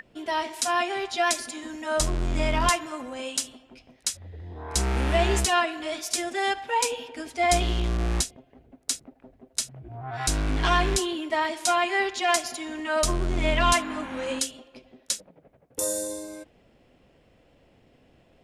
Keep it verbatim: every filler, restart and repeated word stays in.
That fire just to know that I'm awake. Raise darkness till the break of day. And I need that fire just to know that I'm awake.